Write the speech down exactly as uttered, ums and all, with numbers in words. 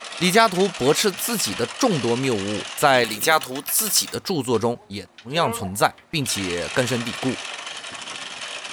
李嘉图驳斥自己的众多谬误，在李嘉图自己的著作中也同样存在，并且根深蒂固。